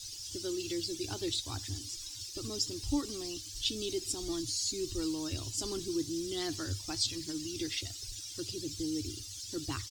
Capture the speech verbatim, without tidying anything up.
to the leaders of the other squadrons. But most importantly, she needed someone super loyal, someone who would never question her leadership, her capability, her background.